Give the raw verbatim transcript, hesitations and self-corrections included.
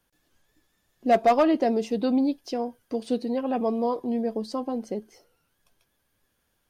La parole est à Monsieur Dominique Tian, pour soutenir l'amendement numéro cent vingt-sept.